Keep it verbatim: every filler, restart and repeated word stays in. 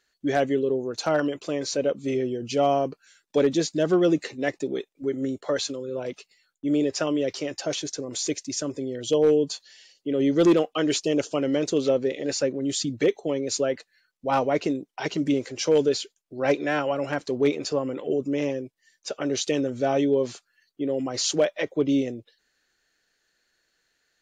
You have your little retirement plan set up via your job, but it just never really connected with, with me personally. Like, you mean to tell me I can't touch this till I'm sixty something years old? You know, you really don't understand the fundamentals of it. And it's like, when you see Bitcoin, it's like, wow, I can, I can be in control of this right now. I don't have to wait until I'm an old man to understand the value of, you know, my sweat equity and